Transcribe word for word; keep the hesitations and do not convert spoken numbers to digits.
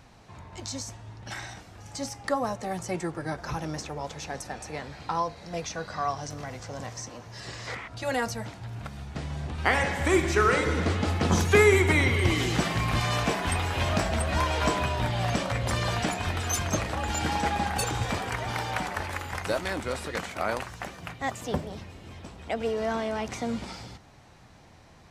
Just, just go out there and say Drooper got caught in Mister Walterscheid's fence again. I'll make sure Carl has him ready for the next scene. Cue an answer. And featuring Stevie! Is that man dressed like a child? That's Stevie. Nobody really likes him.